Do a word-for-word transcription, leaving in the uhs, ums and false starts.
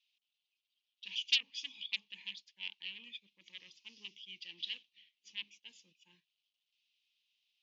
Жолцоо өгсөн хорхоотой хайрцгаа аюуны шуургуулгаар санд үед хийж амжаад суудалтаа суулаа.